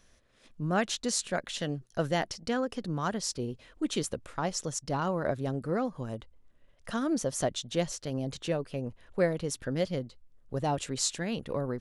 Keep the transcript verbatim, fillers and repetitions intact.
Much destruction of that delicate modesty which is the priceless dower of young girlhood comes of such jesting and joking where it is permitted, without restraint or